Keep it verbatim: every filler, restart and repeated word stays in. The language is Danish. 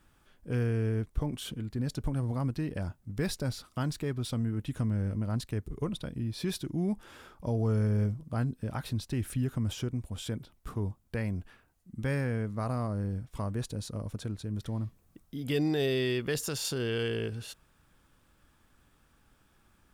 Øh, punkt, eller det næste punkt her på programmet, det er Vestas-regnskabet, som jo de kom med, med regnskab onsdag i sidste uge, og øh, regn, øh, aktien steg fire komma sytten procent på dagen. Hvad var der øh, fra Vestas at fortælle til investorerne? Igen, øh, Vestas... Øh